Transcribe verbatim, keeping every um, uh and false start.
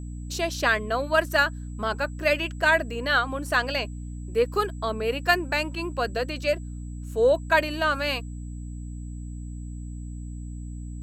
एकशे श्याण्णव वर्सा म्हाका क्रेडिट कार्ड दिना म्हूण सांगलें देखून अमेरिकन बँकिंग पद्दतीचेर फोग काडिल्लो हांवें.